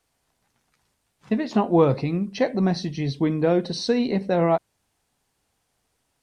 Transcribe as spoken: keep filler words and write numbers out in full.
If it's not working, check the Messages window to see if there are